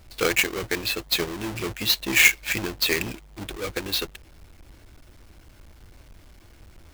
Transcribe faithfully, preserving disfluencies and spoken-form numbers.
deutsche Organisationen logistisch, finanziell und organisatorisch